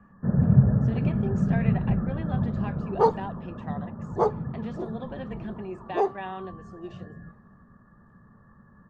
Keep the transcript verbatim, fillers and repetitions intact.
So to get things started, I'd really love to talk to you about Paytronix and just a little bit of the company's background and the solutions.